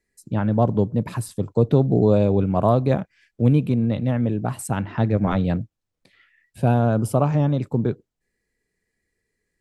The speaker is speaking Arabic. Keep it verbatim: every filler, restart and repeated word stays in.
يعني برضو بنبحث في الكتب و- والمراجع، ونيجي ن- نعمل بحث عن حاجة معينة. فبصراحة يعني الكمبيوتر.